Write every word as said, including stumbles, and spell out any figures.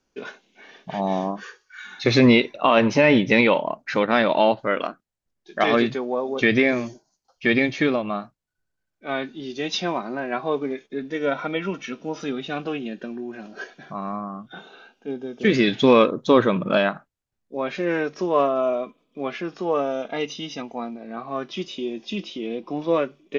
对吧？哦，就是你哦，你现在已经有手上有 offer 了，然后对对对，我我决定决定去了吗？呃已经签完了，然后呃这个还没入职，公司邮箱都已经登录上了。啊，对对对，具体做做什么的呀？我是做我是做 I T 相关的，然后具体具体工作得